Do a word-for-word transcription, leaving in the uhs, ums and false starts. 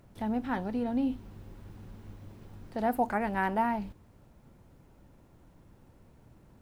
การไม่ผ่านก็ดีแล้วนี่จะได้โฟกัสกับงานได้